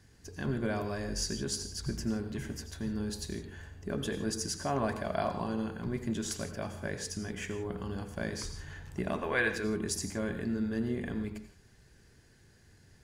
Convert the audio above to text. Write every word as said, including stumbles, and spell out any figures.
And we've got our layers, so just it's good to know the difference between those two. The object list is kind of like our outliner, and we can just select our face to make sure we're on our face. The other way to do it is to go in the menu and we can